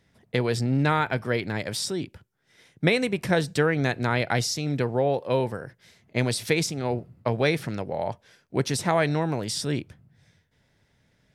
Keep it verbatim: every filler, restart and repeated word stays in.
It was not a great night of sleep, mainly because during that night I seemed to roll over and was facing a- away from the wall, which is how I normally sleep.